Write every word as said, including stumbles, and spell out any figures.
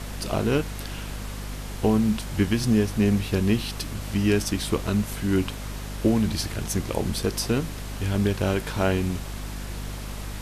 alle. Und wir wissen jetzt nämlich ja nicht, wie es sich so anfühlt ohne diese ganzen Glaubenssätze. Wir haben ja da kein